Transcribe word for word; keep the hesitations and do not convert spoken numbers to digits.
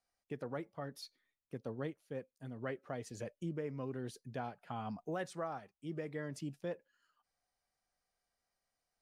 Get the right parts, get the right fit, and the right prices at ebay motors dot com. Let's ride. eBay Guaranteed Fit.